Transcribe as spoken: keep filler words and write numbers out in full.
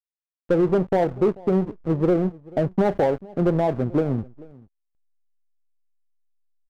The reason for this change is rain and snowfall in the northern plains.